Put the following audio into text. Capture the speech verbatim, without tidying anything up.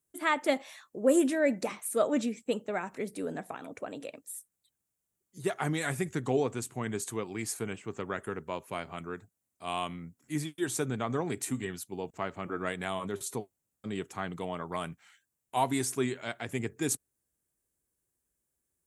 had to wager a guess, what would you think the Raptors do in their final twenty games? Yeah, I mean, I think the goal at this point is to at least finish with a record above five hundred. Um, easier said than done. They're only two games below five hundred right now, and there's still plenty of time to go on a run. Obviously, I think at this